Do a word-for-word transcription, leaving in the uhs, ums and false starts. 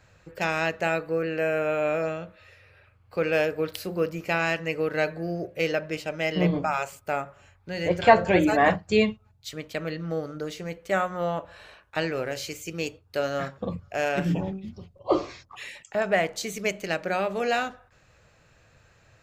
Bucata col, col, col sugo di carne, col ragù e la besciamella e Mm. basta. Noi E dentro che la altro gli lasagna metti? ci mettiamo il mondo, ci mettiamo... Allora, ci si mettono... eh, Il mondo. eh, vabbè, ci si mette la provola,